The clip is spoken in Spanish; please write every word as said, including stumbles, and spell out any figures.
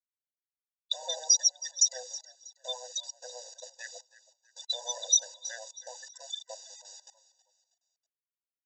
Todo no es especial, todo es un tema de complejo, todo no se emplea públicos.